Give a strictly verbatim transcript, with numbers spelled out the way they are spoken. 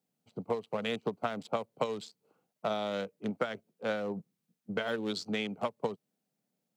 Post, Financial Times, HuffPost. Uh, in fact, uh, Barry was named HuffPost